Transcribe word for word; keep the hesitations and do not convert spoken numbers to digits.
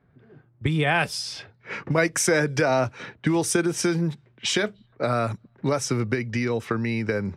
B S. Mike said uh, dual citizenship, uh, less of a big deal for me than